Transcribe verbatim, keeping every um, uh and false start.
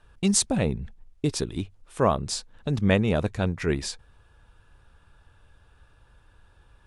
in Spain, Italy, France, and many other countries.